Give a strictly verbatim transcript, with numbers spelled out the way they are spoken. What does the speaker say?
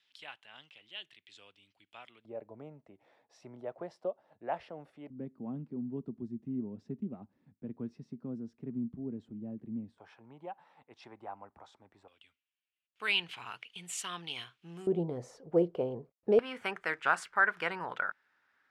Occhiata anche agli altri episodi in cui parlo di argomenti simili a questo, lascia un feedback o anche un voto positivo se ti va. Per qualsiasi cosa scrivi pure sugli altri miei social media e ci vediamo al prossimo episodio. Brain fog, insomnia, moodiness, weight gain. Maybe you think they're just part of getting older.